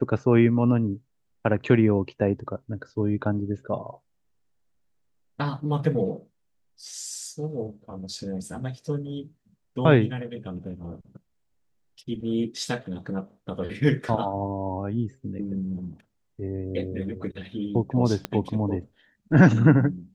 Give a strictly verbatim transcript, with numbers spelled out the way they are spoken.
とかそういうものに、から距離を置きたいとか、なんかそういう感じですか？あ、まあでも、そうかもしれないです。あんまり人にどう見はい。られるかみたいな気にしたくなくなったというか、ああ、いいですね。うん、ええ、ー、よくないかもし僕もです、れないけど、僕もです。うん